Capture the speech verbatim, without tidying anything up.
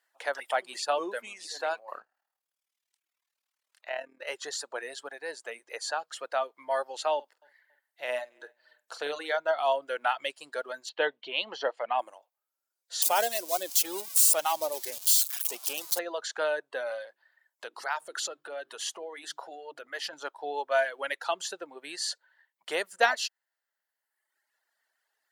Kevin Feige's help. Their movies suck. Anymore. And it just what it is what it is. They it sucks without Marvel's help. And clearly on their own, they're not making good ones. Their games are phenomenal. Spider-Man one and two, phenomenal games. The gameplay looks good, the the graphics look good, the story's cool, the missions are cool, but when it comes to the movies, give that sh-